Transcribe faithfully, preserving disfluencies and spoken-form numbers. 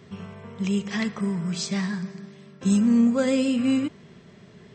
离开故乡，因为雨